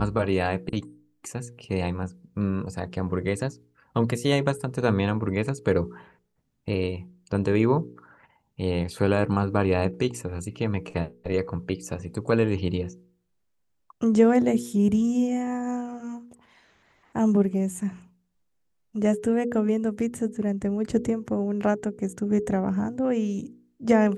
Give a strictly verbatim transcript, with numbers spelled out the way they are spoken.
más variedad de pizzas, que hay más, mm, o sea, que hamburguesas. Aunque sí hay bastante también hamburguesas, pero eh, donde vivo eh, suele haber más variedad de pizzas, así que me quedaría con pizzas. ¿Y tú cuál elegirías? Yo elegiría hamburguesa. Ya estuve comiendo pizzas durante mucho tiempo, un rato que estuve trabajando y ya